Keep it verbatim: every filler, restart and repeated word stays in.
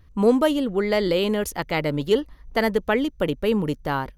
மும்பையில் உள்ள லேனர்ஸ் அகாடமியில் தனது பள்ளிப்படிப்பை முடித்தார்.